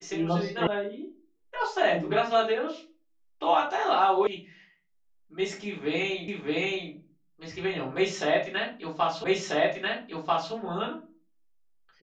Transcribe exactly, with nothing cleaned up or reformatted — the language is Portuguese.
sem E você nem você? nada aí. Deu certo, Sim. graças a Deus. Tô até lá hoje. Mês que vem, que vem, mês que vem não, mês sete, né? Eu faço mês sete, né? Eu faço um ano